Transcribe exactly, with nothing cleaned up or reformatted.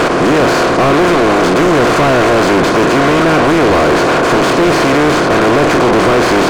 Yes, our little ones do have fire hazards that you may not realize, from space heaters and electrical devices